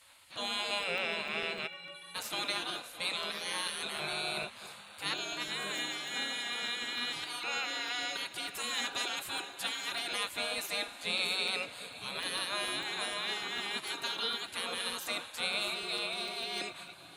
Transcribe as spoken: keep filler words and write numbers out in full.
صدرت في العالمين كلا إن كتاب الفجار لفي سجين وما أدراك ما سجين